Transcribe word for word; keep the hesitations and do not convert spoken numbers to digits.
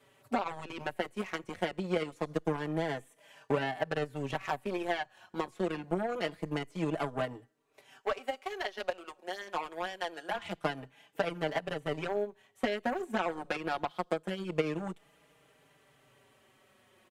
ضعوا لمفاتيح انتخابية يصدقها الناس، وأبرز جحافلها منصور البون الخدماتي الأول. وإذا كان جبل لبنان عنوانا لاحقا، فإن الأبرز اليوم سيتوزع بين محطتي بيروت